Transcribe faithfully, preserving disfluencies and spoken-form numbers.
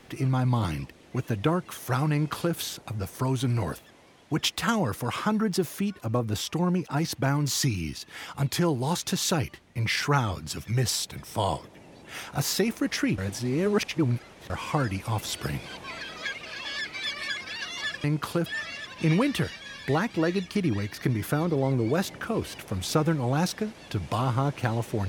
in my mind with the dark, frowning cliffs of the frozen north, which tower for hundreds of feet above the stormy, ice-bound seas until lost to sight in shrouds of mist and fog. A safe retreat for their hardy offspring. In cliff, in winter, black-legged kittiwakes can be found along the west coast from southern Alaska to Baja California.